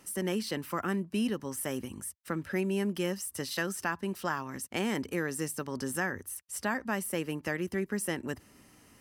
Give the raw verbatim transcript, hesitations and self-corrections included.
Destination for unbeatable savings. From premium gifts to show-stopping flowers and irresistible desserts. Start by saving thirty-three percent with